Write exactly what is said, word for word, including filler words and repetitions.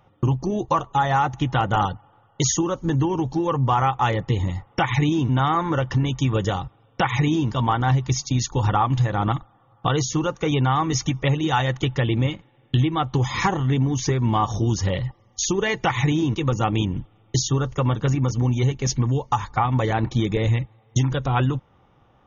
रुकू और आयात की तादाद। इस सूरत में दो रुकू और बारह आयतें हैं। तहरीम नाम रखने की वजह। तहरीम का माना है किसी चीज को हराम ठहराना, और इस सूरत का ये नाम इसकी पहली आयत के कलिमे लिमा तुहर्रिमू से माखूज है। सूरह तहरीम के मज़ामीन। इस सूरत का मरकजी मजमून यह है कि इसमें वो अहकाम बयान किए गए हैं जिनका ताल्लुक